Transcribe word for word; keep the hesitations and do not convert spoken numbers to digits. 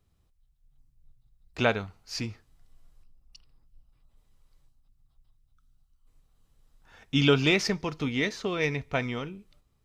Claro, sí. ¿Y los lees en portugués o en español?